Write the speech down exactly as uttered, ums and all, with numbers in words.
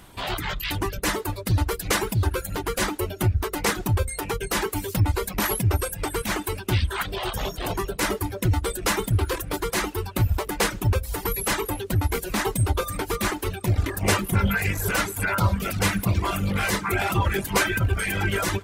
Once the bass is down, the people underground is ready to feel you.